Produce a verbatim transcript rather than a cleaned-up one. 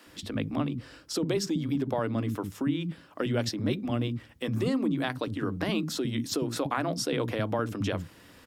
to make money. So basically, you either borrow money for free or you actually make money. And then when you act like you're a bank, so you so so I don't say, okay, I borrowed from Jeff